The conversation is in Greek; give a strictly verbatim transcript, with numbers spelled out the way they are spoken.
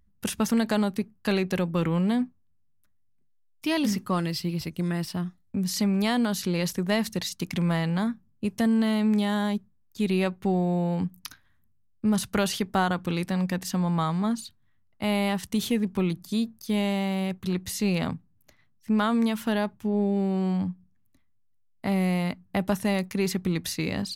προσπαθούν να κάνουν ό,τι καλύτερο μπορούν. Τι άλλες mm. εικόνες είχες εκεί μέσα? Σε μια νοσηλεία, στη δεύτερη συγκεκριμένα, ήταν μια κυρία που μας πρόσχε πάρα πολύ, ήταν κάτι σαν μαμά μας. Ε, αυτή είχε διπολική και επιληψία. Θυμάμαι μια φορά που ε, έπαθε κρίση επιληψίας